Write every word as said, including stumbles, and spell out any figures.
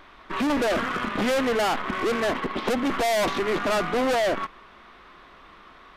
chiude, tienila in subito a sinistra due